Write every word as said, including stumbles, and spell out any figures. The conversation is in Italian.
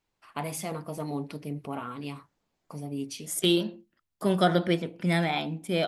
Adesso è una cosa molto temporanea. Cosa dici? Sì, concordo pe- pienamente.